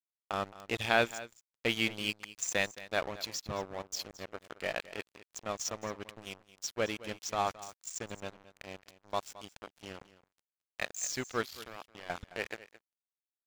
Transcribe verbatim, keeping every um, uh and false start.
Um, it has a unique scent that once you smell once, you'll never forget. It, it smells somewhere between sweaty gym socks, cinnamon, and musky perfume. And super strong. Yeah, it, it,